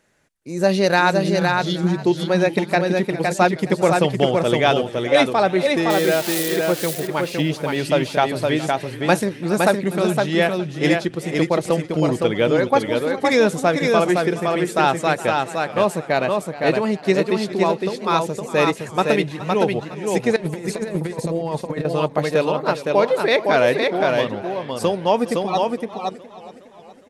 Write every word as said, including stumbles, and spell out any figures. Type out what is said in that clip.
exagerado, exagerado, de todos, mas é aquele cara que, tipo, você sabe que tem coração bom, tá ligado? Ele fala besteira, ele pode ser um pouco machista, meio, sabe, chato às vezes, mas você sabe que no final do dia, ele, tipo assim, tem um coração puro, tá ligado? É quase uma criança, sabe, que fala besteira sem pensar, saca? Nossa, cara, é de uma riqueza textual tão massa essa série. Mas também, de novo, se quiser ver como uma comédia zona pastelona, pode ver, cara, é de boa, mano. São nove temporadas.